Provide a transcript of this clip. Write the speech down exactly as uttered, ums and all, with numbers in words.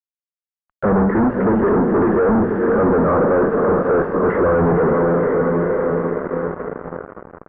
Eine künstliche Intelligenz kann den Arbeitsprozess beschleunigen.